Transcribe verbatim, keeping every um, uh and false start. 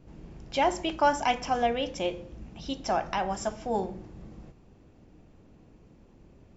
Just because I tolerated he thought I was a fool